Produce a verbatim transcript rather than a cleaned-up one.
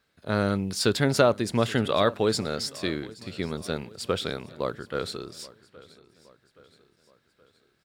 And so it turns out these mushrooms are poisonous to, to humans, and especially in larger doses.